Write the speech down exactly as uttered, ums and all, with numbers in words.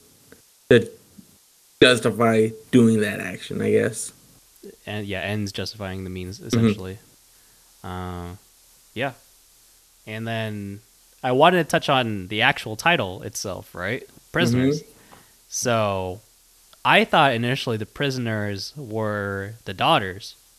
to justify doing that action, I guess. And yeah, ends justifying the means, essentially. Mm-hmm. Uh, yeah. And then I wanted to touch on the actual title itself, right? Prisoners. Mm-hmm. So I thought initially the prisoners were the daughters